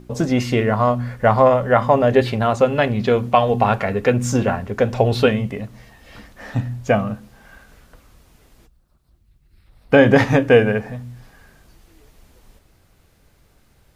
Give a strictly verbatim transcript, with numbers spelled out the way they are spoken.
自己写，然后然后然后呢就请他说，那你就帮我把它改得更自然，就更通顺一点，这样的。对对对对对。